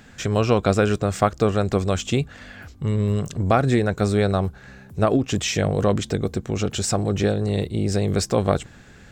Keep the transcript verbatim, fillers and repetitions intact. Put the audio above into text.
się może okazać, że ten faktor rentowności mm, bardziej nakazuje nam nauczyć się robić tego typu rzeczy samodzielnie i zainwestować